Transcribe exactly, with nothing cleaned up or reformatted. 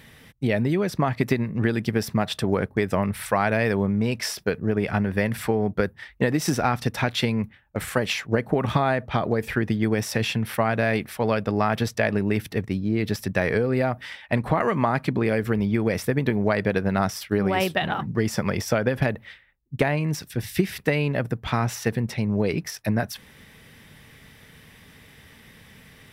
Yeah, and the U S market didn't really give us much to work with on Friday. They were mixed, but really uneventful. But you know, this is after touching a fresh record high partway through the U S session Friday. It followed the largest daily lift of the year just a day earlier. And quite remarkably over in the U S, they've been doing way better than us really way better. recently. So they've had gains for fifteen of the past seventeen weeks, and that's